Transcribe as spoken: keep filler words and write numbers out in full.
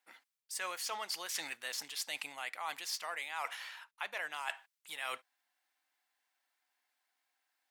So if someone's listening to this and just thinking like, oh, I'm just starting out, I better not, you know,